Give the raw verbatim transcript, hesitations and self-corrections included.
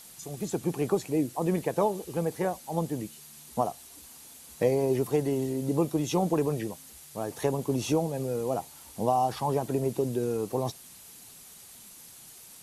son fils le plus précoce qu'il a eu. En deux mille quatorze, je le mettrai en vente publique. Voilà. Et je ferai des, des bonnes conditions pour les bonnes juments. Voilà, très bonnes conditions, même, euh, voilà. On va changer un peu les méthodes de, pour l'instant.